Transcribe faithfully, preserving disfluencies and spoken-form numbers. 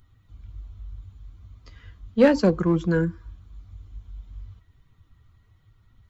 Я загрузная.